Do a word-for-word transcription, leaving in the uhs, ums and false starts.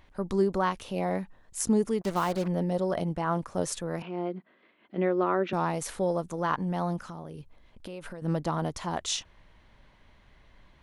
her blue-black hair smoothly divided in the middle and bound close to her head, and her large eyes full of the Latin melancholy gave her the Madonna touch.